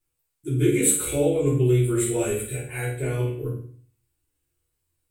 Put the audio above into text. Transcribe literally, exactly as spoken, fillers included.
The biggest call in a believer's life to act out or